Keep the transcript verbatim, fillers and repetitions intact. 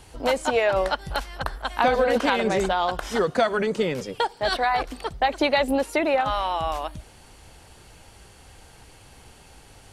Miss you. I was really proud of myself. You were covered in Kenzie. That's right. Back to you guys in the studio. Oh.